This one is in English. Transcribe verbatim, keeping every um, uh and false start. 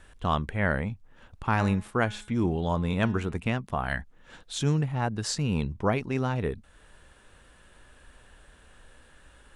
Tom Perry, piling fresh fuel on the embers of the campfire, soon had the scene brightly lighted.